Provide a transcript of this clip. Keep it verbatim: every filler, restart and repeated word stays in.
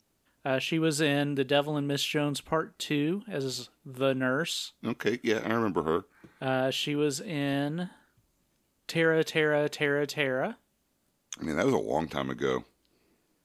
Uh, she was in The Devil and Miss Jones Part two as the nurse. Okay, yeah, I remember her. Uh, she was in Terra, Terra, Terra, Terra. I mean, that was a long time ago.